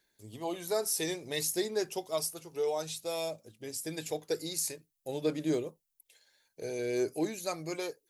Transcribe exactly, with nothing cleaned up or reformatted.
gibi. O yüzden senin mesleğin de çok aslında çok revanşta, mesleğin de çok da iyisin. Onu da biliyorum. Ee, o yüzden böyle